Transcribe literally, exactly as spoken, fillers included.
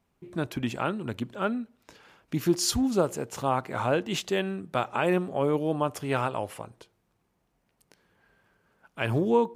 gibt natürlich an oder gibt an, wie viel Zusatzertrag erhalte ich denn bei einem Euro Materialaufwand. Eine hohe